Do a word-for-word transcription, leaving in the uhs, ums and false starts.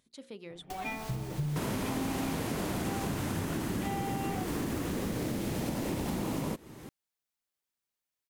to figures one